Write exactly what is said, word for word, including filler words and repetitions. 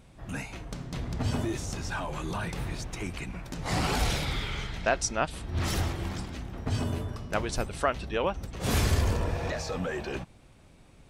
This is how a life is taken. That's enough. Now we just have the front to deal with. Decimated.